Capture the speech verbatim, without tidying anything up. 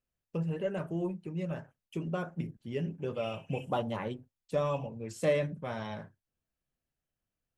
Tôi thấy rất là vui, giống như là chúng ta biểu diễn được ờ, một bài nhảy cho mọi người xem, và